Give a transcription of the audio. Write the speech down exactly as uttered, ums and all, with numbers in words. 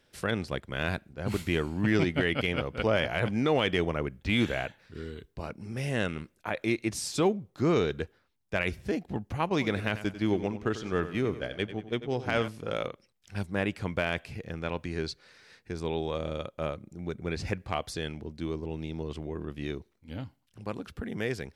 friends like Matt, that would be a really great game to play. I have no idea when I would do that. Right. But man, I, it, it's so good that I think we're probably going to have to do a one-person review of that. Maybe we'll, maybe we'll have uh, have Matty come back, and that'll be his his little uh, uh, when, when his head pops in. We'll do a little Nemo's War review. Yeah, but it looks pretty amazing.